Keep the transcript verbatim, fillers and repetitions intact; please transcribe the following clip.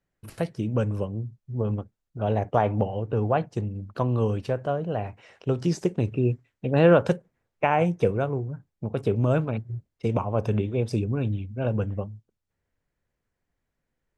phát triển bền vững về mặt gọi là toàn bộ từ quá trình con người cho tới là logistics này kia. Em thấy rất là thích cái chữ đó luôn á, một cái chữ mới mà chị bỏ vào từ điển của em sử dụng rất là nhiều, rất là bền vững.